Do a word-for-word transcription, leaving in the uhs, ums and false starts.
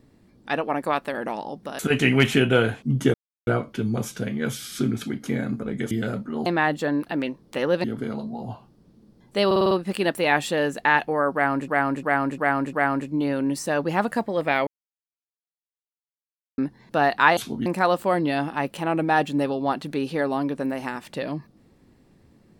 I don't want to go out there at all, but... Thinking we should uh, get out to Mustang as soon as we can, but I guess yeah, we'll... I imagine, I mean, they live in... available. They will be picking up the ashes at or around, round, round, round, round noon, so we have a couple of hours. But I, in California, I cannot imagine they will want to be here longer than they have to.